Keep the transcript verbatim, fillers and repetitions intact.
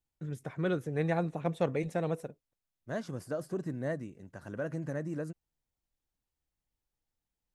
مستحمله بس ان عندي بتاع خمسة وأربعين سنه مثلا. ماشي، بس ده اسطوره النادي، انت خلي بالك انت نادي لازم